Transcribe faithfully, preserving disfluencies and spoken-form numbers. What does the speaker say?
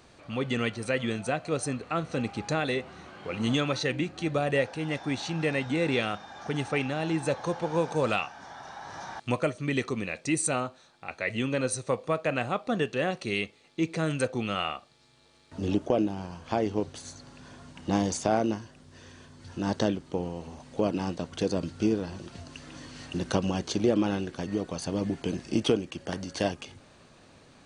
Mmoja na wachezaji wenzake wa Saint Anthony Kitale walinyanyua mashabiki baada ya Kenya kuishinda Nigeria kwenye fainali za Coca-Cola. Mwaka elfu mbili kumi na tisa akajiunga na Sofapaka na hapa ndoto yake ikaanza kung'aa. Nilikuwa na high hopes naye sana, na hata alipokuwa naanza kucheza mpira nikamwachilia, maana nikajua kwa sababu hicho ni kipaji chake.